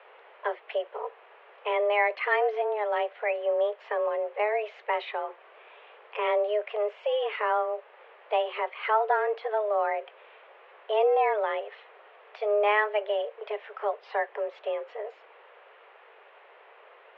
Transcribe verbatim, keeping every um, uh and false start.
of people. And there are times in your life where you meet someone very special, and you can see how they have held on to the Lord in their life to navigate difficult circumstances.